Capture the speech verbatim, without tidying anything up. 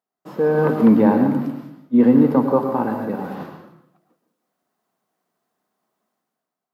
Sœur Ingan, il régnait encore par la terreur.